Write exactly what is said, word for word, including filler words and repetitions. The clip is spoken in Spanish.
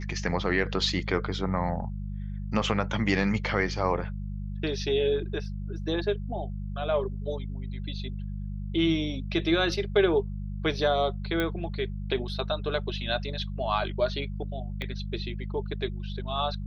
el que estemos abiertos, sí, creo que eso no, no suena tan bien en mi cabeza ahora. Sí, sí, es, es- es- debe ser como una labor muy, muy difícil. ¿Y qué te iba a decir? Pero pues ya que veo como que te gusta tanto la cocina, ¿tienes como algo así como en específico que te guste más?